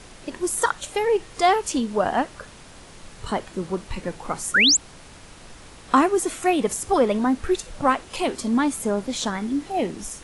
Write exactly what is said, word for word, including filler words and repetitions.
It was such very dirty work, piped the woodpecker crossly. I was afraid of spoiling my pretty bright coat and my silver shining hose.